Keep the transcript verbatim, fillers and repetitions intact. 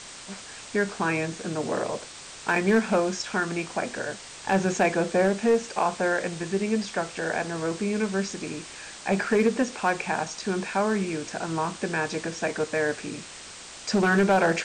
your clients in the world. I'm your host, Harmony Quaker. As a psychotherapist, author, and visiting instructor at Naropa University, I created this podcast to empower you to unlock the magic of psychotherapy. To learn about our